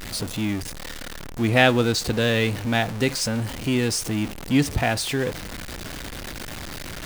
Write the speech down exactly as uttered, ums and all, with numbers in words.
of Youth. We have with us today Matt Dixon. He is the youth pastor at